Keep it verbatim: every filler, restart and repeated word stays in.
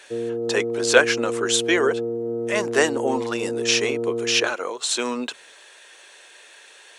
take possession of her spirit, and then only in the shape of a shadow soon to